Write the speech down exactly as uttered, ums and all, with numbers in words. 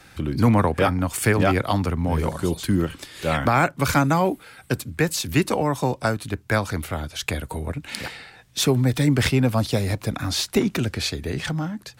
Absoluut. Noem maar op. Ja. En nog veel ja. meer andere mooie orgels. Cultuur daar. Maar we gaan nou het Bets Witte orgel uit de Pelgrimvaderskerk horen. Ja. Zo meteen beginnen, want jij hebt een aanstekelijke cd gemaakt.